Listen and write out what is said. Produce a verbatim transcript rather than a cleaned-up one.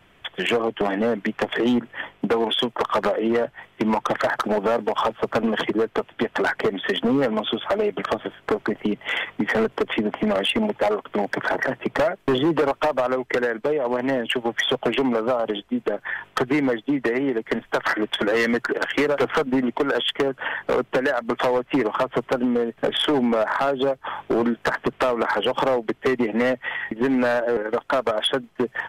جهد وعناية بتفعيل دور السلطة القضائية في مكافحة المضاربة، وخاصة من خلال تطبيق الأحكام السجنية المنصوص عليه بالفصل ستة وثلاثين لسنة ألفين واثنين وعشرين متعلق بمكافحة الاحتكار. تجديد الرقابة على وكلاء البيع، وهنا نشوفوا في سوق الجملة ظاهرة جديدة قديمة جديدة هي لكن استفحلت في الأيامات الأخيرة، تصدي لكل أشكال التلاعب بالفواتير، وخاصة السوم حاجة وتحت الطاولة حاجة أخرى، وبالتالي هنا لازمنا رقابة أشد